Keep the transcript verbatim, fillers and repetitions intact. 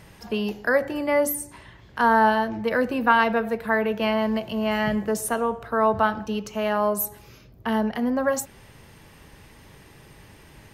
The earthiness, uh, the earthy vibe of the cardigan and the subtle pearl bump details, um, and then the rest